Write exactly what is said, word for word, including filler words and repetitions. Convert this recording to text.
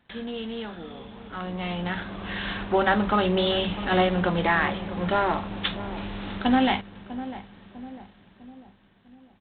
ที่นี่นี่โอ้โหเอายังไงนะโบนัสมันก็ไม่มีอะไรมันก็ไม่ได้มันก็ก็นั่นแหละก็นั่นแหละ